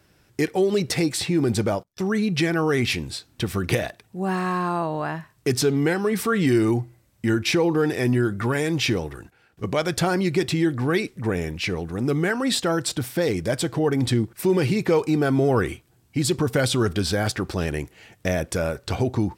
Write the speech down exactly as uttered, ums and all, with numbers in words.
It only takes humans about three generations to forget. Wow. It's a memory for you, your children, and your grandchildren. But by the time you get to your great-grandchildren, the memory starts to fade. That's according to Fumihiko Imamori. He's a professor of disaster planning at uh, Tohoku